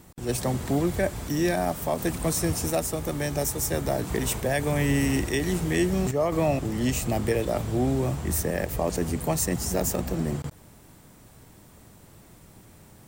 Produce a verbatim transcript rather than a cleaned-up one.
gestão pública e a falta de conscientização também da sociedade. Eles pegam e eles mesmos jogam o lixo na beira da rua. Isso é falta de conscientização também.